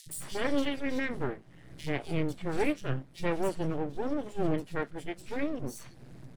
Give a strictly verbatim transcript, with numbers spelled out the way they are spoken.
Natalie remembered that in Teresa there was an old woman who interpreted dreams.